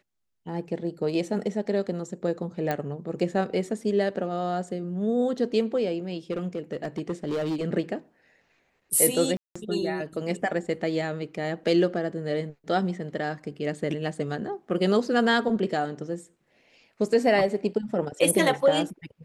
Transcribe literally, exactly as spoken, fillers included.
Ay, qué rico. Y esa, esa creo que no se puede congelar, ¿no? Porque esa, esa sí la he probado hace mucho tiempo y ahí me dijeron que te- a ti te salía bien rica. Sí, Entonces, justo ya con esta receta ya me cae a pelo para tener en todas mis entradas que quiera hacer en la semana, porque no suena nada complicado. Entonces, justo será ese tipo de información que esa la puedes necesitabas.